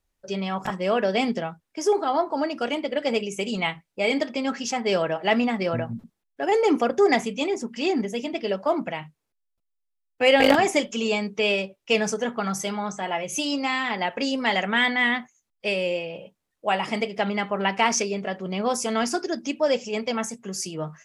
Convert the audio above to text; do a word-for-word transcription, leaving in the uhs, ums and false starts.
tiene hojas de oro dentro, que es un jabón común y corriente, creo que es de glicerina, y adentro tiene hojillas de oro, láminas de oro. Lo venden fortunas y tienen sus clientes, hay gente que lo compra. Pero no es el cliente que nosotros conocemos a la vecina, a la prima, a la hermana, eh, o a la gente que camina por la calle y entra a tu negocio. No, es otro tipo de cliente más exclusivo.